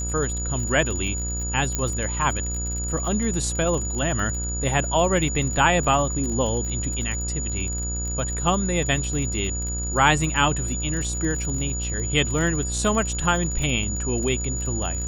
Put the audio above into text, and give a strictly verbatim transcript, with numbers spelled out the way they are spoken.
first come readily, as was their habit, for under the spell of glamour they had already been diabolically lulled into inactivity. But come they eventually did, rising out of the inner spiritual nature he had learned with so much time and pain to awaken to life.